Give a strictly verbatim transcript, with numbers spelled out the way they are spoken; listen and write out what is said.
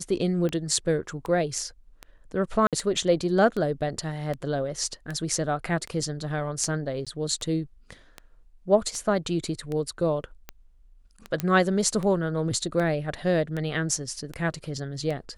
the inward and spiritual grace. The reply to which Lady Ludlow bent her head the lowest, as we said our catechism to her on Sundays, was to, "What is thy duty towards God?" But neither Mister Horner nor Mister Grey had heard many answers to the catechism as yet.